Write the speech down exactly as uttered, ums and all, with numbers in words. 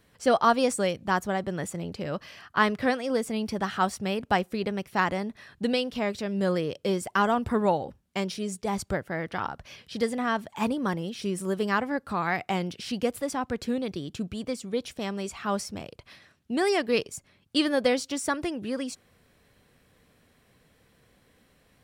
So obviously, that's what I've been listening to. I'm currently listening to The Housemaid by Frida McFadden. The main character, Millie, is out on parole and she's desperate for a job. She doesn't have any money. She's living out of her car and she gets this opportunity to be this rich family's housemaid. Millie agrees, even though there's just something really